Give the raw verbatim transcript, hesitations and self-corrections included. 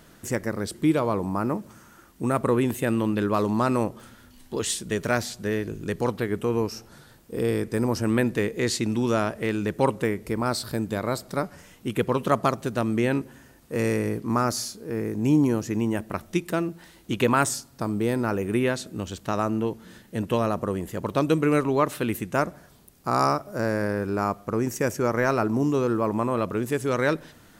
Que respira balonmano, una provincia en donde el balonmano, pues detrás del deporte que todos eh, tenemos en mente, es sin duda el deporte que más gente arrastra y que por otra parte también eh, más eh, niños y niñas practican y que más también alegrías nos está dando en toda la provincia. Por tanto, en primer lugar, felicitar a eh, la provincia de Ciudad Real, al mundo del balonmano de la provincia de Ciudad Real,